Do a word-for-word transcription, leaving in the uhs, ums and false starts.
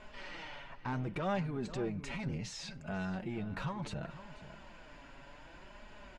And the guy who was doing tennis, uh, Ian Carter,